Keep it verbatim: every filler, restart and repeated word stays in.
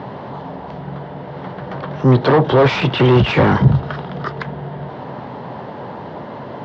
Метро Площадь Ильича.